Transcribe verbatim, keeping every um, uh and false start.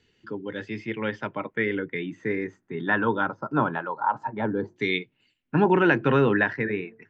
como por así decirlo, esa parte de lo que dice este Lalo Garza, no, Lalo Garza, que hablo, este, no me acuerdo el actor de doblaje de, de